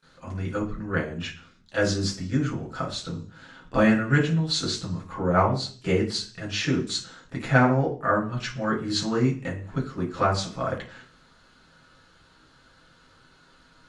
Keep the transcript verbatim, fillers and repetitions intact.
on the open range, as is the usual custom, by an original system of corrals, gates, and chutes, the cattle are much more easily and quickly classified.